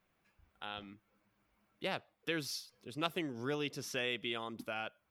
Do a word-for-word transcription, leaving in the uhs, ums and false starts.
Um, yeah, there's there's nothing really to say beyond that.